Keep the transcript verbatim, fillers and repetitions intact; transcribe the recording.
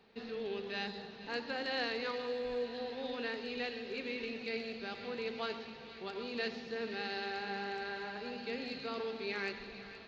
أفلا ينظرون إلى الإبل كيف خلقت وإلى السماء كيف رفعت